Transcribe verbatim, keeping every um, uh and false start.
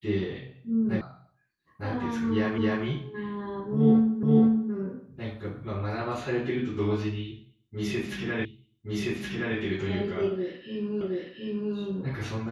て、うん。なんか、なんていうんですか、嫌味嫌味ああ、うをを、ん、うん。なんか、まあ、学ばされてると同時に見せつけられ見せつけられてるというか、うん、うん。なんかそんな